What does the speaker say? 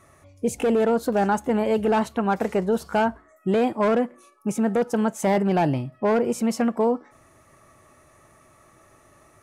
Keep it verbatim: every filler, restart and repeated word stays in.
इसके लिए रोज सुबह नाश्ते में एक गिलास टमाटर के जूस का लें और इसमें दो चम्मच शहद मिला लें और इस मिश्रण को